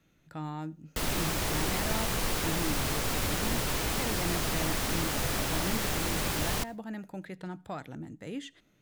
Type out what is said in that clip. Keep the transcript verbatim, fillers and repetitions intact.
a hanem konkrétan a parlamentbe is,